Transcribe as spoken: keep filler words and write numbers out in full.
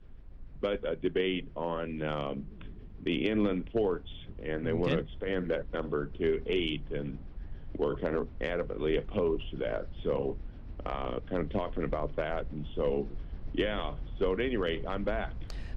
but a debate on um, the inland ports, and they okay. want to expand that number to eight, and we're kind of adamantly opposed to that. So uh, kind of talking about that, and so, yeah, so at any rate, I'm back.